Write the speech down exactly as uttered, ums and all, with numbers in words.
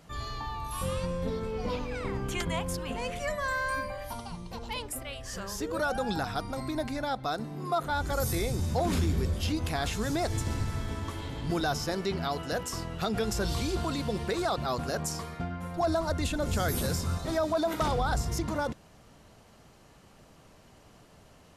Till next week. Thank you, Mom! Thanks, Rachel. Siguradong lahat ng pinaghirapan makakarating only with GCash Remit. Mula sending outlets hanggang sa libo-libong payout outlets, walang additional charges, kaya walang bawas. Sigurado